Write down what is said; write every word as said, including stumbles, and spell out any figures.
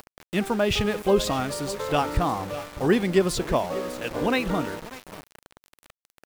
information at flow sciences dot com, or even give us a call at one eight hundred